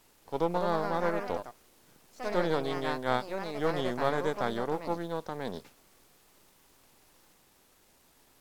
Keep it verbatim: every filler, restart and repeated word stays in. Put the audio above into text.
子供が生まれると、一人の人間が世に生まれ出た喜びのために、